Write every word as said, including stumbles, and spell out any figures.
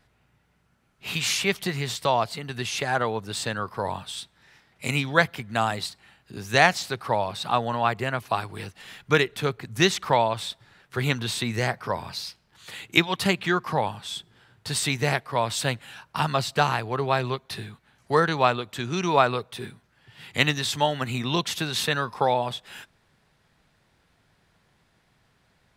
he shifted his thoughts into the shadow of the center cross. And he recognized that's the cross I want to identify with. But it took this cross for him to see that cross. It will take your cross to see that cross, saying, I must die. What do I look to? Where do I look to? Who do I look to? And in this moment, he looks to the center cross.